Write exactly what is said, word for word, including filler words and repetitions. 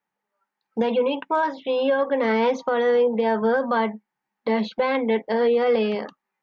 The unit was reorganized following their war but disbanded a year later.